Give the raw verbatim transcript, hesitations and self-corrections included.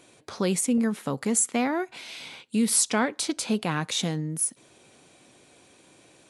placing your focus there, you start to take actions